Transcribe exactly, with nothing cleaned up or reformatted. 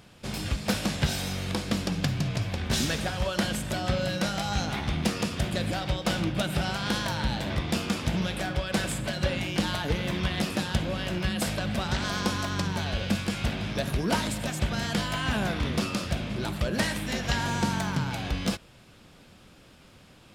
Me cago en esta vida que acabo de empezar. Me cago en este día y me cago en este par de juláis que esperan la felicidad.